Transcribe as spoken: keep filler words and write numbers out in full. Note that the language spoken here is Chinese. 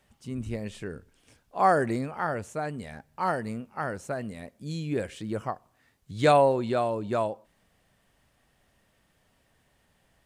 今天是二零二三年二零二三年一月十一号，幺幺幺。